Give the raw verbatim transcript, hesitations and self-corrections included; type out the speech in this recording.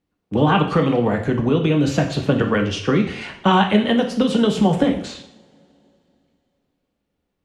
will have a criminal record, will be on the sex offender registry, uh, and, and that's, those are no small things.